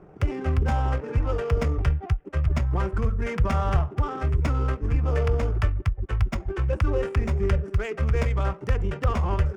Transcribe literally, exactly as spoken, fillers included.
in that river. One good river, one good river. The Suez system spread to the river, dirty dogs.